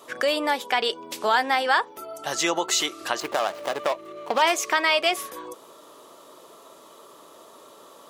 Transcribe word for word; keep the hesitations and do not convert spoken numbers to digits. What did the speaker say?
福音の光、ご案内はラジオ牧師梶川光と小林かなえです。